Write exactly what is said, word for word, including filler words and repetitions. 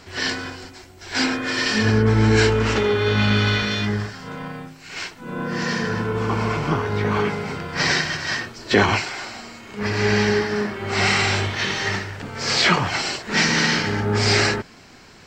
John. John.